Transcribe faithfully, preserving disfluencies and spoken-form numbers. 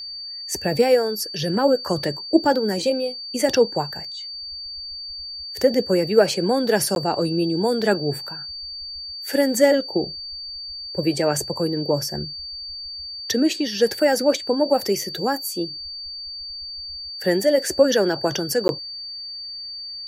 sprawiając, że mały kotek upadł na ziemię i zaczął płakać. Wtedy pojawiła się mądra sowa o imieniu Mądra Główka. Frędzelku, powiedziała spokojnym głosem, czy myślisz, że twoja złość pomogła w tej sytuacji? Frędzelek spojrzał na płaczącego